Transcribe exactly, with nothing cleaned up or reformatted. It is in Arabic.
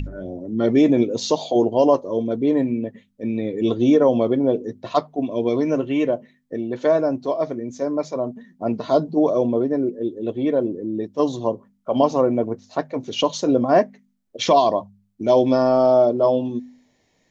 آه، ما بين الصح والغلط، او ما بين ان ان الغيره وما بين التحكم، او ما بين الغيره اللي فعلا توقف الانسان مثلا عند حده، او ما بين ال- ال- الغيره اللي تظهر كمظهر انك بتتحكم في الشخص اللي معاك. شعره. لو ما لو